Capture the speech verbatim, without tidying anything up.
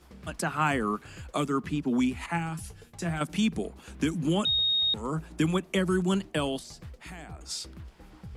want to hire other people. We have to have people that want more than what everyone else has.